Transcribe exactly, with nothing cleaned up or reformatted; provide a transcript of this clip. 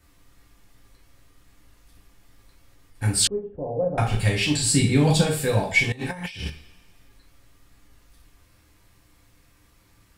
and switch to our web application to see the autofill option in action.